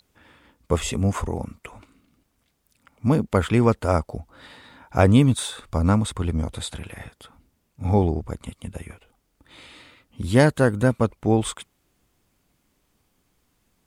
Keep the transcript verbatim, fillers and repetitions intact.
по всему фронту. Мы пошли в атаку, а немец по нам из пулемета стреляет. Голову поднять не дает. Я тогда подполз к